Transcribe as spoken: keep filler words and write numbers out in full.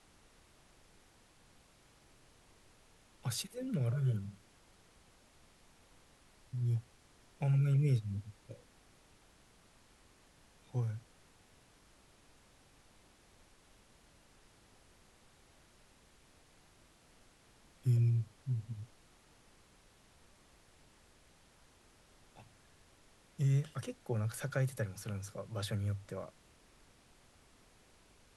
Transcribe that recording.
あ、自然もあるんや。ね、あんまイメージなかった。はい。えー、うんうん。あ、えー、あ、結構なんか栄えてたりもするんですか、場所によっては。